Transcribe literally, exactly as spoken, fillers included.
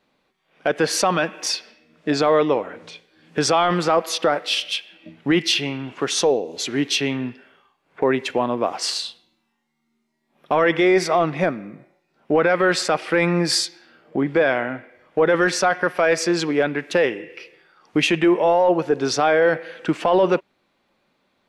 At the summit is our Lord, his arms outstretched, reaching for souls, reaching for each one of us. Our gaze on him, whatever sufferings we bear, whatever sacrifices we undertake, we should do all with a desire to follow the